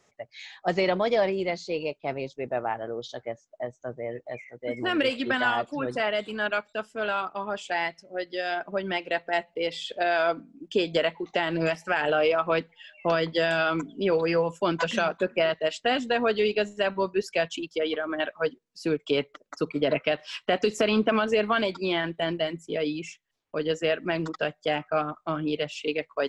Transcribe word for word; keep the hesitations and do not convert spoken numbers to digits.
Azért a magyar hírességek kevésbé bevállalósak, ezt, ezt azért, ezt azért nemrégiben a Kulcsár Edina rakta föl a, a hasát, hogy, hogy megrepett, és két gyerek után ő ezt vállalja, hogy, hogy jó, jó, fontos a tökéletes test, de hogy ő igazából büszke a csíkjaira, mert hogy szült két cuki gyereket. Tehát, hogy szerintem azért van egy ilyen tendencia is, hogy azért megmutatják a, a hírességek, hogy